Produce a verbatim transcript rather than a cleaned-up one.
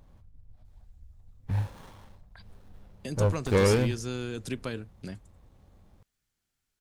Então pronto, okay. Então serias a, a tripeira, né?